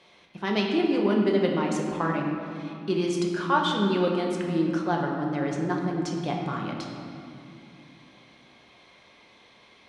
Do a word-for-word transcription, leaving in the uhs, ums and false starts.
If I may give you one bit of advice at parting, it is to caution you against being clever when there is nothing to get by it.